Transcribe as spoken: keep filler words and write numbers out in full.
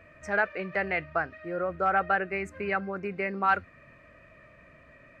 झड़प इंटरनेट बंद, यूरोप दौरा पर गए पीएम मोदी डेनमार्क